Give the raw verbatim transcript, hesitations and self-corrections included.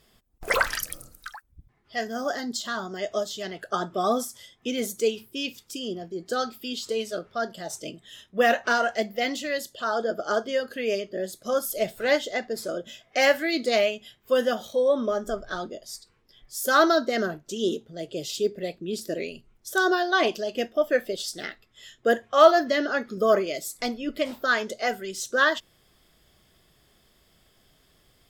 Hello and ciao, my oceanic oddballs. It is day fifteen of the Dogfish Days of Podcasting, where our adventurous pod of audio creators posts a fresh episode every day for the whole month of August. Some of them are deep, like a shipwreck mystery. Some are light, like a pufferfish snack. But all of them are glorious, and you can find every splash